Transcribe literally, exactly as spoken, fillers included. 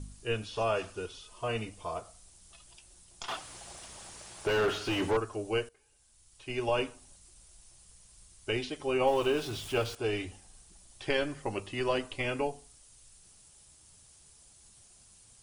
inside this Heine pot. There's the vertical wick tea light. Basically all it is is just a tin from a tea light candle